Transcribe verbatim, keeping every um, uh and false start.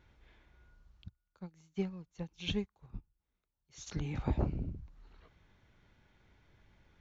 Как сделать аджику из сливы?